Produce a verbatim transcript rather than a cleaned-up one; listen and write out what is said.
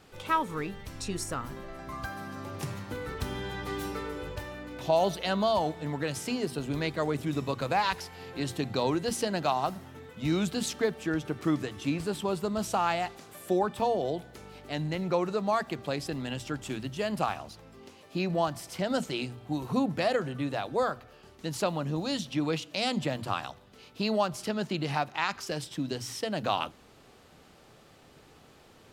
Calvary, Tucson. Paul's M O, and we're going to see this as we make our way through the book of Acts, is to go to the synagogue, use the scriptures to prove that Jesus was the Messiah, foretold, and then go to the marketplace and minister to the Gentiles. He wants Timothy, who, who better to do that work than someone who is Jewish and Gentile. He wants Timothy to have access to the synagogue.